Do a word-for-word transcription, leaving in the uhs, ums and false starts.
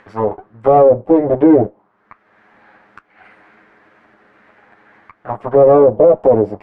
It's a valid thing to do. I forgot all about that as a